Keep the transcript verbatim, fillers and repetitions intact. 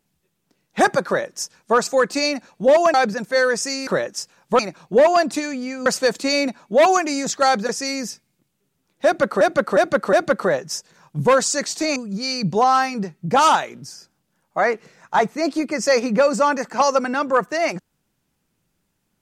Hypocrites. Verse fourteen, woe unto scribes and Pharisees. Hypocrites. Verse woe unto you. Verse fifteen, woe unto you, scribes and Pharisees. Hypocrite, hypocrite, hypocrite, hypocrites. Verse sixteen, ye blind guides. All right? I think you could say he goes on to call them a number of things.